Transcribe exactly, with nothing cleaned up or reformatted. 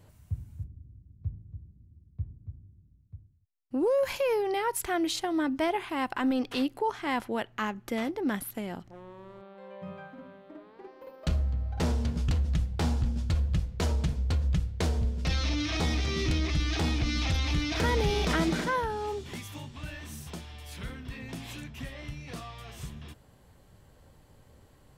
Woohoo! Now it's time to show my better half, I mean equal half, what I've done to myself. Honey, I'm home. Peaceful bliss turned into chaos.